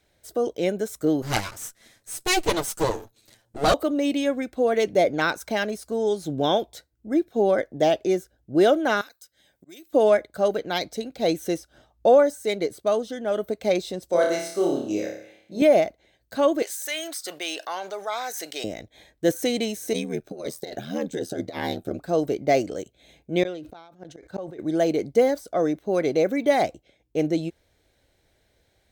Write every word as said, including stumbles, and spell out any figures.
in the schoolhouse. Speaking of school, local media reported that Knox County schools won't report, that is, will not report COVID nineteen cases or send exposure notifications for this school year. Yet, COVID seems to be on the rise again. The C D C reports that hundreds are dying from COVID daily. Nearly five hundred COVID-related deaths are reported every day in the U S